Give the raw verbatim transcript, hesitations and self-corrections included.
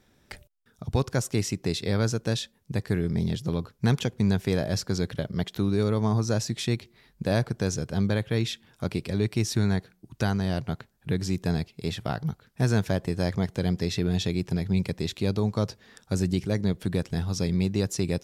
A podcast készítés élvezetes, de körülményes dolog. Nem csak mindenféle eszközökre meg stúdióra van hozzá szükség, de elkötelezett emberekre is, akik előkészülnek, utána járnak, rögzítenek és vágnak. Ezen feltételek megteremtésében segítenek minket és kiadónkat, az egyik legnagyobb független hazai médiacéget,